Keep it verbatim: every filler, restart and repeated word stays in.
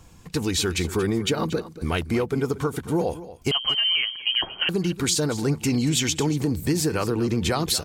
Actively searching for a new job, but might be open to the perfect role. seventy percent of LinkedIn users don't even visit other leading job sites.